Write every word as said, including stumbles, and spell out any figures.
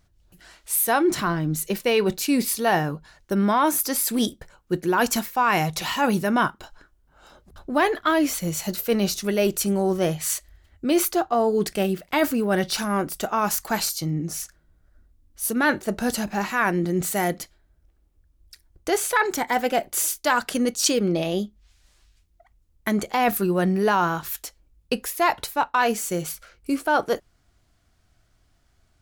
Sometimes, if they were too slow, the master sweep would light a fire to hurry them up. When Isis had finished relating all this, Mister Old gave everyone a chance to ask questions. Samantha put up her hand and said, "Does Santa ever get stuck in the chimney?" And everyone laughed, except for Isis, who felt that